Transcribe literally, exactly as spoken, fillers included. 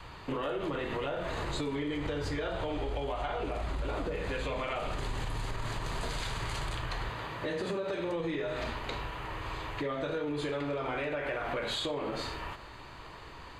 Controlar, manipular, subir la intensidad o, o bajarla, ¿verdad? De, de su aparato. Esto es una tecnología que va a estar revolucionando la manera que las personas